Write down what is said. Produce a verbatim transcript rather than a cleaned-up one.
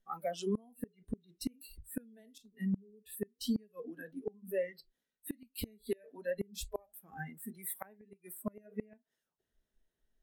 Engagement für die Politik, für Menschen in Not, für Tiere oder die Umwelt, für die Kirche oder den Sportverein, für die Freiwillige Feuerwehr